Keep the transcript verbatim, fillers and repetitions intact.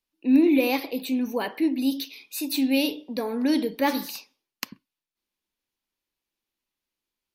Muller est une voie publique située dans le de Paris.